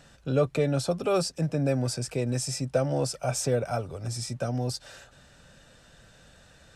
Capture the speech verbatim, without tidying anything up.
Lo que nosotros entendemos es que necesitamos hacer algo, necesitamos